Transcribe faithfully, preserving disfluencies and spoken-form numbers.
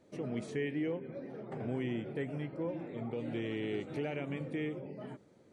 Muy serio, muy técnico, en donde claramente